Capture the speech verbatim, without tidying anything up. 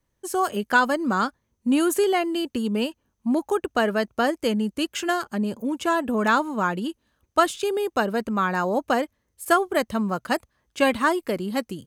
ઓગણીસસો એકાવનમાં ન્યૂઝીલેન્ડની ટીમે મુકુટ પર્વત પર તેની તીક્ષ્ણ અને ઊંચા ઢોળાવવાળી પશ્ચિમી પર્વતમાળાઓ પર સૌપ્રથમ વખત ચઢાઈ કરી હતી.